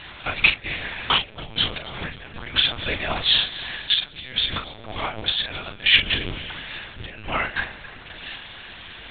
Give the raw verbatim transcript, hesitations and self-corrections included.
Like, I was remembering something else. Some years ago, I was sent on a mission to Denmark.